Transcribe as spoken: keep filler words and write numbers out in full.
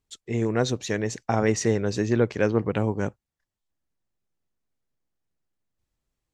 eh, unas opciones A B C. No sé si lo quieras volver a jugar.